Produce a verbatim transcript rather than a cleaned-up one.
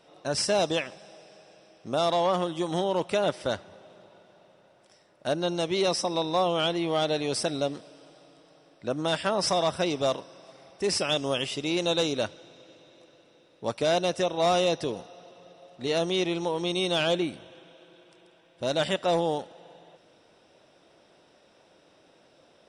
السابع ما رواه الجمهور كافة أن النبي صلى الله عليه وعلى آله وسلم لما حاصر خيبر تسعا وعشرين ليلة وكانت الراية لأمير المؤمنين علي، فلحقه